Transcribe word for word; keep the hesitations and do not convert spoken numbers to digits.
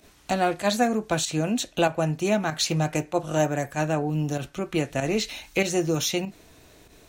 En el cas d'agrupacions, la quantia màxima que pot rebre cada un dels propietaris és de dos-cents.